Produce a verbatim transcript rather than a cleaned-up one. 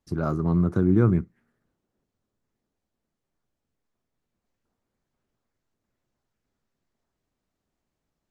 lazım. Anlatabiliyor muyum?